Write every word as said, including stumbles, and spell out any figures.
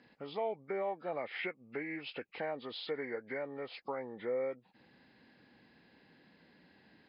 Is old Bill gonna ship beeves to Kansas City again this spring, Judd?